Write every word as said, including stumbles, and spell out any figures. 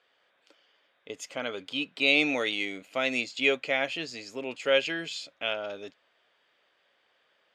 It's kind of a geek game where you find these geocaches, these little treasures. Uh, the